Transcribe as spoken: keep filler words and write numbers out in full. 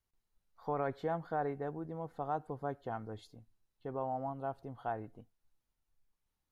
خوراکی هم خریده بودیم و فقط پفک کم داشتیم که با مامان رفتیم خریدیم.